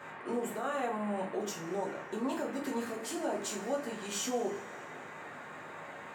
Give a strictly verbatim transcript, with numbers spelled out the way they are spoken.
ну, знаем очень много. И мне как будто не хватило чего-то еще